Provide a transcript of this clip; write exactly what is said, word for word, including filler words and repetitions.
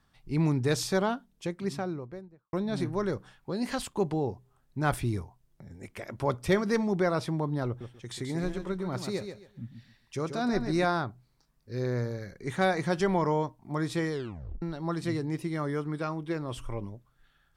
Ήμουν τέσσερα και έκλεισα άλλο πέντε χρόνια συμβόλαιο. Εγώ δεν είχα σκοπό να φύγω. Ποτέ δεν μου πέρασε από μυαλό. Και ξεκίνησα και προετοιμασία. Και όταν πήγα, είχα και μωρό, μόλις γεννήθηκε ο γιος μου, ήταν ούτε ενός χρόνου.